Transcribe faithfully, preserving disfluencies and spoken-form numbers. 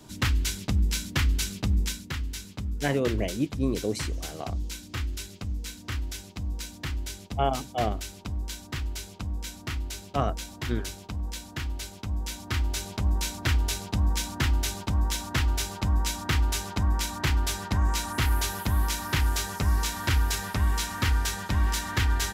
那就哪一题你都喜欢了。啊啊啊，嗯。